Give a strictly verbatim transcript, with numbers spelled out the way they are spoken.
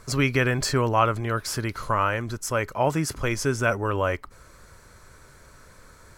as we get into a lot of New York City crimes, it's like all these places that were like